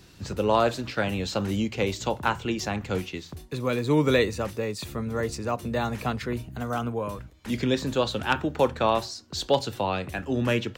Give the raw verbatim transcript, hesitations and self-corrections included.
into the lives and training of some of the U K's top athletes and coaches, as well as all the latest updates from the races up and down the country and around the world. You can listen to us on Apple Podcasts, Spotify and all major